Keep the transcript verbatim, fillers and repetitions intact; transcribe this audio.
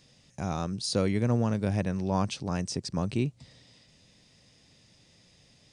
Um, so you're going to want to go ahead and launch Line six Monkey.